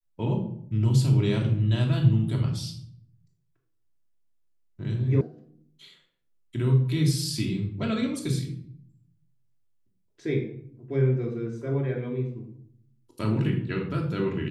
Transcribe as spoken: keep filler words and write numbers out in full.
O no saborear nada nunca más. Eh, Yo, creo que sí. Bueno, digamos que sí. sí, pues entonces saborear lo mismo. Te aburriría, te aburriría.